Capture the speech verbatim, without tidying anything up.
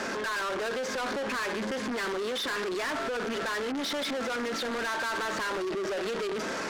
قرارداد ساخت پردیس سینمایی شهر یزد با زیربنای شش هزار متر مربع و سرمایه‌گذاری دویست